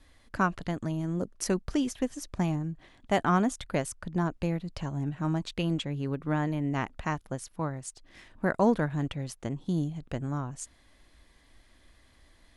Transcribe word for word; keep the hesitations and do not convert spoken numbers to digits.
confidently, and looked so pleased with his plan that honest Chris could not bear to tell him how much danger he would run in that pathless forest, where older hunters than he had been lost.